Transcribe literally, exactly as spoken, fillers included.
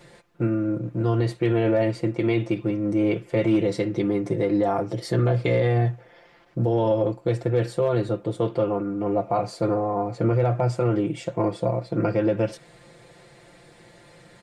mh, non esprimere bene i sentimenti, quindi ferire i sentimenti degli altri. Sembra che boh, queste persone sotto sotto non, non la passano, sembra che la passano liscia, non lo so, sembra che le persone